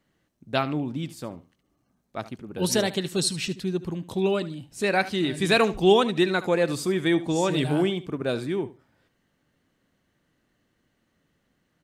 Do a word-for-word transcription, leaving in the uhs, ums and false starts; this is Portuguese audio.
Danu Lidson aqui pro Brasil. Ou será que ele foi substituído por um clone? Será que fizeram um clone dele na Coreia do Sul e veio o clone será? ruim pro Brasil?